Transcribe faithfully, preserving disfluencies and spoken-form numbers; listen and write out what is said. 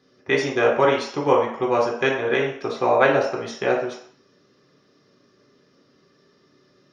Esindaja Boris Dubovik lubas, et enne ehitusloa väljastamist jäädvustab